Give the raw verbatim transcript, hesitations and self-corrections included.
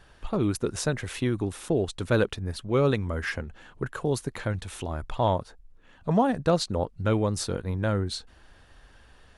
Supposed that the centrifugal force developed in this whirling motion would cause the cone to fly apart, and why it does not, no one certainly knows.